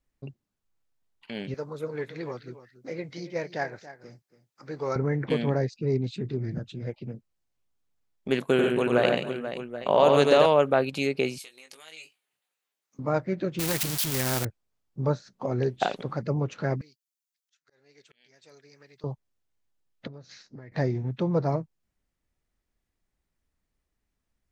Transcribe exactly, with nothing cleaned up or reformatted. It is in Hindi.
ये तो मुझे लिटरली बहुत ही, लेकिन ठीक है यार, क्या कर सकते हैं। अभी गवर्नमेंट को थोड़ा इसके लिए इनिशिएटिव लेना चाहिए, है कि नहीं? बिल्कुल बिल्कुल भाई। और बताओ, और बाकी चीजें कैसी चल रही हैं तुम्हारी? बाकी तो चीजें ठीक ही है यार। बस कॉलेज तो खत्म हो चुका है अभी, गर्मी की छुट्टियां चल रही है मेरी तो तो बस बैठा ही हूँ। तुम बताओ।